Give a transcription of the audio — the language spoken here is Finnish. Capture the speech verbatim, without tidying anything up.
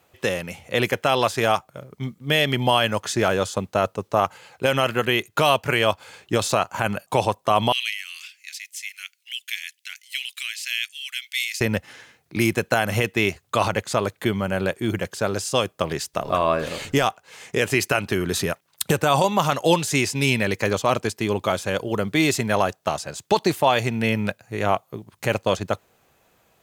teeni. Eli tällaisia meemimainoksia, jossa on tämä tota, Leonardo DiCaprio, jossa hän kohottaa maljaa ja sitten siinä lukee, että julkaisee uuden biisin, liitetään heti kahdeksankymmentäyhdeksän soittolistalle. Aa, ja, ja siis tämän tyylisiä. Ja tämä hommahan on siis niin, eli jos artisti julkaisee uuden biisin ja laittaa sen Spotifyhin niin, ja kertoo sitä